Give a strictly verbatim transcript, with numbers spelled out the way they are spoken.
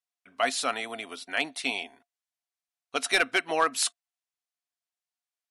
by Sonny when he was nineteen. Let's get a bit more obscure.